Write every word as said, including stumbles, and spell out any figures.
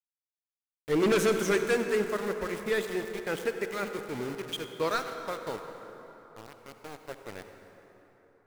En mil novecentos oitenta, informes policiais identifican sete clans do fume, un dixet dorado falcón.